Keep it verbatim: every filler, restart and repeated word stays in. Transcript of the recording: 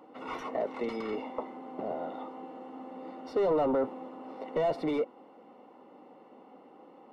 at the uh, serial number. It has to be